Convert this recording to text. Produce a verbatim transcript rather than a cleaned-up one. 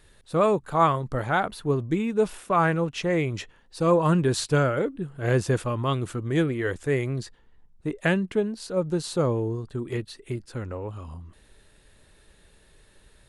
So calm, perhaps, will be the final change, so undisturbed, as if among familiar things, the entrance of the soul to its eternal home.